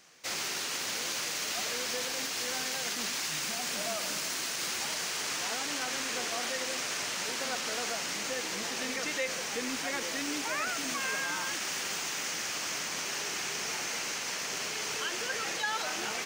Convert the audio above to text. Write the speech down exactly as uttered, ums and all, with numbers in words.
नीचे